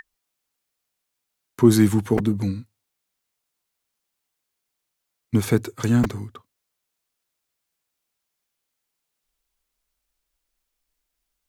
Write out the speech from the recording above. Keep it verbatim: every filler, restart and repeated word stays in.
Posez-vous pour de bon. Ne faites rien d'autre.